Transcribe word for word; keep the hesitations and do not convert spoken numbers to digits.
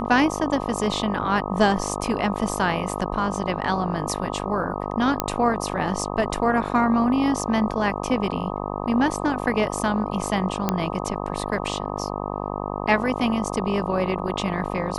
Advice of the physician ought thus to emphasize the positive elements which work, not towards rest, but toward a harmonious mental activity. We must not forget some essential negative prescriptions. Everything is to be avoided which interferes